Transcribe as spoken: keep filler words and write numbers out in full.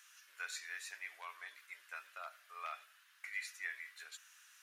decideixen igualment intentar la cristianització.